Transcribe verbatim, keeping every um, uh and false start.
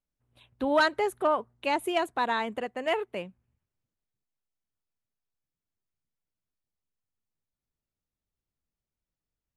¿Tú antes co- qué hacías para entretenerte?